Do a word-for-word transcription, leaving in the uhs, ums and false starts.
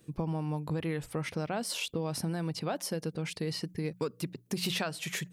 по-моему, говорили в прошлый раз, что основная мотивация — это то, что если ты вот типа ты сейчас чуть-чуть